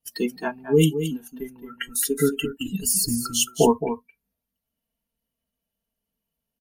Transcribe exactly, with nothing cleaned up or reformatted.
lifting and weightlifting were considered to be a single sport.